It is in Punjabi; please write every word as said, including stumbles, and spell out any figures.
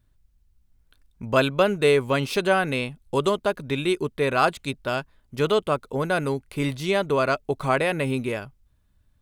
ਬਲਬਨ ਦੇ ਵੰਸ਼ਜਾਂ ਨੇ ਉਦੋਂ ਤੱਕ ਦਿੱਲੀ ਉੱਤੇ ਰਾਜ ਕੀਤਾ ਜਦੋਂ ਤੱਕ ਉਨ੍ਹਾਂ ਨੂੰ ਖਿਲਜੀਆਂ ਦੁਆਰਾ ਉਖਾੜਿਆ ਨਹੀਂ ਗਿਆ।